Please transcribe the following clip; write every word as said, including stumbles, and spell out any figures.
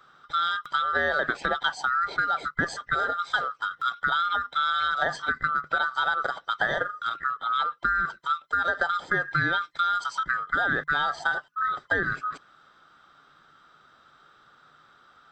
Tinggal di sini asal sila sebelah selatan, belakang alas negara kanan terakhir, nanti tanggal terakhir dia asal dari dasar.